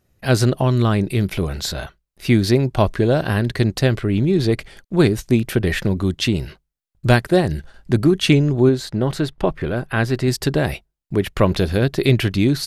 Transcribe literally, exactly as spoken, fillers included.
as an online influencer, fusing popular and contemporary music with the traditional guzheng. Back then, the guzheng was not as popular as it is today, which prompted her to introduce